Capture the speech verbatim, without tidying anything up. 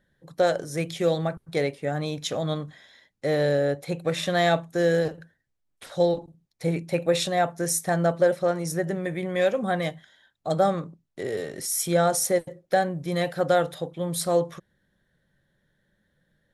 Çok da zeki olmak gerekiyor. Hani hiç onun e, tek başına yaptığı tol, te- tek başına yaptığı stand-up'ları falan izledim mi bilmiyorum. Hani adam e, siyasetten dine kadar toplumsal